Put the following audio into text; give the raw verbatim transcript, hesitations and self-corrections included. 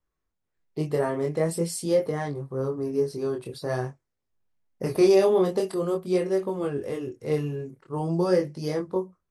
Literalmente hace siete años, fue dos mil dieciocho. O sea, es que llega un momento en que uno pierde como el, el, el rumbo del tiempo